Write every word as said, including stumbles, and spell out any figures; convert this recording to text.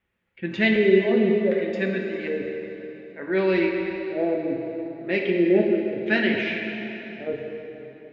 Continuing on in Second Timothy, is really um, making an effort to finish uh,